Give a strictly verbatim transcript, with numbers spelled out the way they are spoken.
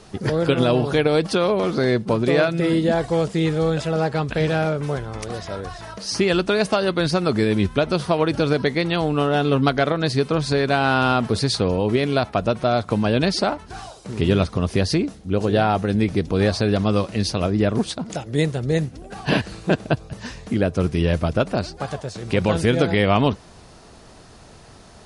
Bueno, con el agujero hecho se podrían... Tortilla, cocido, ensalada campera, bueno, ya sabes. Sí, el otro día estaba yo pensando que de mis platos favoritos de pequeño, uno eran los macarrones y otros era, pues eso, o bien las patatas con mayonesa, que yo las conocí así, luego ya aprendí que podía ser llamado ensaladilla rusa. También, también. Y la tortilla de patatas. Patatas que por cierto, que vamos...